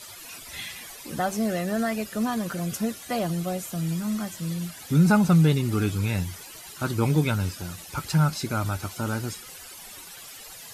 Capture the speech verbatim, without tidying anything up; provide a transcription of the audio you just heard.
나중에 외면하게끔 하는 그런 절대 양보할 수 없는 한 가지. 윤상 선배님 노래 중에 아주 명곡이 하나 있어요. 박창학 씨가 아마 작사를 하셨어요.